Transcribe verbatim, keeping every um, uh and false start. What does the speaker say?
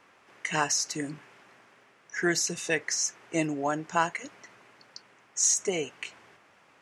Costume: crucifix in one pocket, stake